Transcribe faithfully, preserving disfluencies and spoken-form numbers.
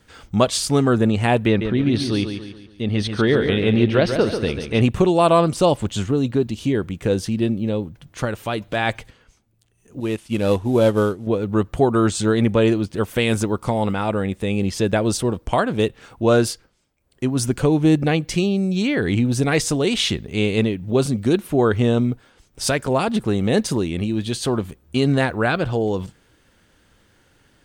much slimmer than he had been previously in his career, and, and he addressed those things. And he put a lot on himself, which is really good to hear, because he didn't, you know, try to fight back with, you know, whoever, what, reporters or anybody that was, or fans that were calling him out or anything. And he said that was sort of part of it, was it was the COVID nineteen year. He was in isolation, and it wasn't good for him psychologically, mentally, and he was just sort of in that rabbit hole of